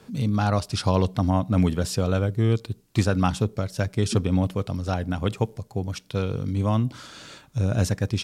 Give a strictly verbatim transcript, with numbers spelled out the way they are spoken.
Én már azt is hallottam, ha nem úgy veszi a levegőt, hogy tized másodperccel később én ott voltam az ágynál, hogy hopp, akkor most uh, mi van. Uh, ezeket is